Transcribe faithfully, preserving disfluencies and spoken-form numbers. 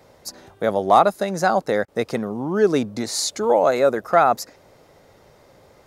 We have a lot of things out there that can really destroy other crops.